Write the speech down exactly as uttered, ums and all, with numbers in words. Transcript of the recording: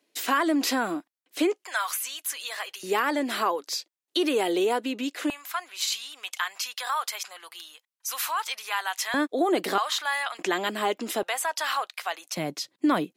fahlem Teint finden auch Sie zu Ihrer idealen Haut. Idealea B B Cream von Vichy mit Anti-Grau-Technologie. Sofort idealer Teint, ohne Grauschleier und langanhaltend verbesserte Hautqualität. Neu.